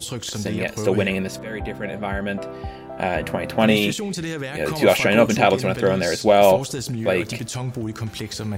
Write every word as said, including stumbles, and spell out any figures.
So, yeah, still winning in this very different environment. Uh, in twenty twenty, you know, the two Australian Open titles want to throw in there as well. Like,